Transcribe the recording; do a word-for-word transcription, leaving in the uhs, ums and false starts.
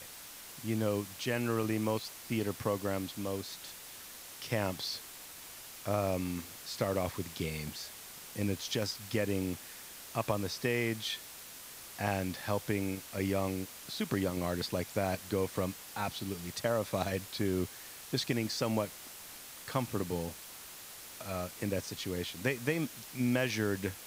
you know, generally most theater programs, most camps um, start off with games. And it's just getting up on the stage and helping a young, super young artist like that go from absolutely terrified to just getting somewhat comfortable uh, in that situation. They they measured